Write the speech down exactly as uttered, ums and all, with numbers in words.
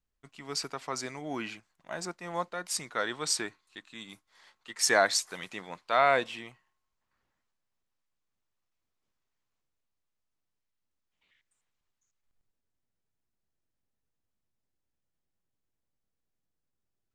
do que você tá fazendo hoje. Mas eu tenho vontade sim, cara. E você? O que que, o que que você acha? Você também tem vontade?